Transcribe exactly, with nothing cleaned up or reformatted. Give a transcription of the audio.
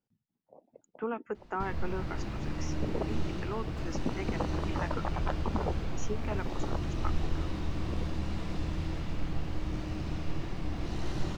Tuleb võtta aega lõõgastuseks, viibida looduses või tegeleda millegagi, mis hingele kosutust pakub.